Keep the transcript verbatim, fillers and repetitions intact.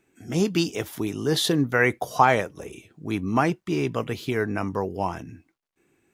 maybe if we listen very quietly, we might be able to hear number one.